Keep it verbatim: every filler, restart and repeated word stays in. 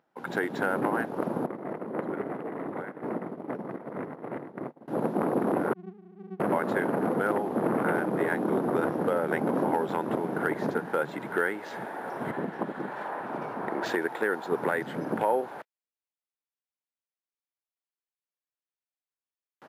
T turbine. By two mil, and the angle of the burling of the horizontal increased to thirty degrees. You can see the clearance of the blades from the pole.